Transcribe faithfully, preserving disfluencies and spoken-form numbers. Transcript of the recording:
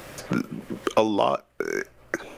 A lot.